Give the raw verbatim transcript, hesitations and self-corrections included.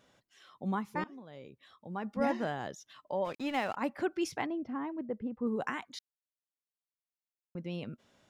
or my family what? or my brothers, yeah. or, you know, I could be spending time with the people who actually with me